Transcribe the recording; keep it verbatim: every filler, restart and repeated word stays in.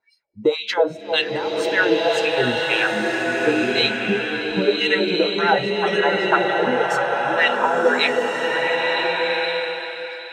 They just announce their listeners and they put it into the press for the next couple of weeks, and all they're able